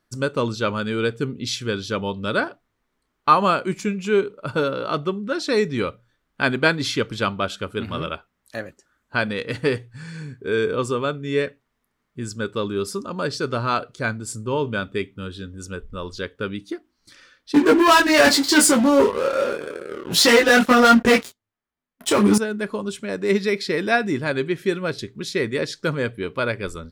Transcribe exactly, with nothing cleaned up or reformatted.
hizmet alacağım, hani üretim işi vereceğim onlara. Ama üçüncü adımda şey diyor. Hani ben iş yapacağım başka firmalara. Hı hı. Evet. Hani o zaman niye hizmet alıyorsun? Ama işte daha kendisinde olmayan teknolojinin hizmetini alacak tabii ki. Şimdi bu hani açıkçası bu şeyler falan pek çok üzerinde konuşmaya değecek şeyler değil. Hani bir firma çıkmış şey diye açıklama yapıyor, para kazanacak.